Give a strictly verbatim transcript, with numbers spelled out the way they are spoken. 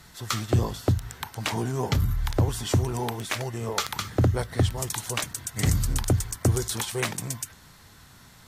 so wie die aus. Von Coolio, aus nicht Schwulo, ist Modio. Bleib gleich mal von hinten, du willst verschwinden.